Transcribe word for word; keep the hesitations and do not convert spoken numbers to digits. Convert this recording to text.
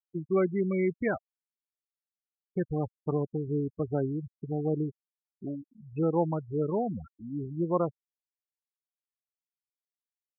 изгладимые пятна. Это остроты вы позаимствовали у Джерома Джерома из его